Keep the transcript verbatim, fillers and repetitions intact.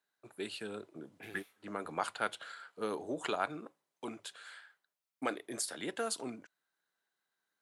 irgendwelche Bilder, die man gemacht hat, äh, hochladen und man installiert das und